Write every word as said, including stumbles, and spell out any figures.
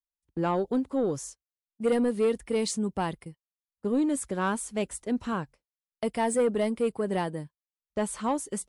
Blau und groß. Grama verde cresce no parque. Grünes Gras wächst im Park. A casa é branca e quadrada. Das Haus ist